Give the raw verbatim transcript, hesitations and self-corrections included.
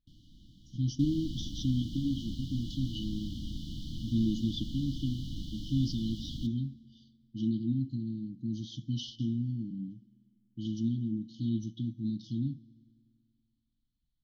Franchement, ce matin, je vais pas te mentir, je ne me suis pas fait confiance à l'exprimer. Généralement, quand, quand je suis pas chez moi, euh, j'ai du mal à me créer du temps pour m'entraîner.